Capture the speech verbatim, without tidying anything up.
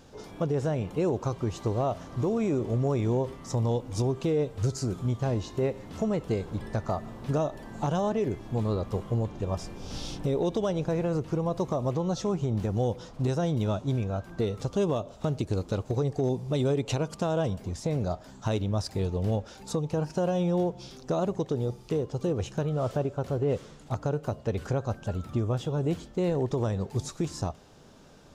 デザイン、絵を描く人がどういう思いをその造形物に対して込めていったかが現れるものだと思ってます。えー、オートバイに限らず車とか、まあ、どんな商品でもデザインには意味があって、例えばファンティックだったらここにこう、まあ、いわゆるキャラクターラインっていう線が入りますけれども、そのキャラクターラインをがあることによって、例えば光の当たり方で明るかったり暗かったりっていう場所ができて、オートバイの美しさ